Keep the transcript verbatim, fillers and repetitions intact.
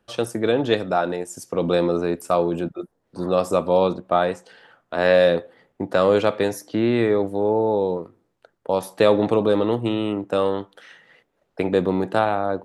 chance grande de herdar, né, esses problemas aí de saúde do- dos nossos avós e pais. É, então eu já penso que eu vou, posso ter algum problema no rim, então tem que beber muita água.